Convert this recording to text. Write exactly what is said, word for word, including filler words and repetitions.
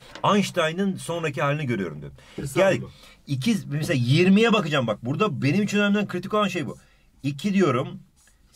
Einstein'ın sonraki halini görüyorum diyor. Geldik. İkiz mesela yirmiye bakacağım bak. Burada benim için önemli kritik olan şey bu. iki diyorum.